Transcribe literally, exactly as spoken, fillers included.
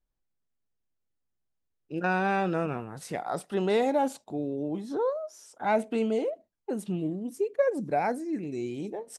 Não, não, não. Assim, as primeiras coisas, as primeiras músicas brasileiras